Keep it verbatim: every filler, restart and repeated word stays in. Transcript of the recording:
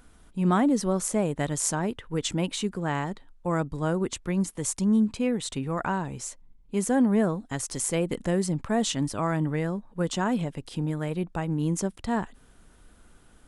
You might as well say that a sight which makes you glad, or a blow which brings the stinging tears to your eyes, is unreal as to say that those impressions are unreal which I have accumulated by means of touch.